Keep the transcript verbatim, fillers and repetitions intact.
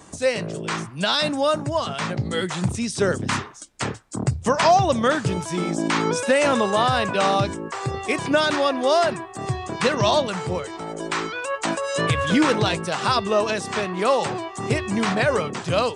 Los Angeles nine one one Emergency Services. For all emergencies, stay on the line, dog. It's nine one one. They're all important. If you would like to hablo español, hit numero dos.